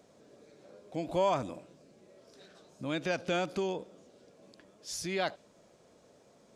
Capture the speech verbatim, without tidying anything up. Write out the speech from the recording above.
Concordo. No entretanto, se a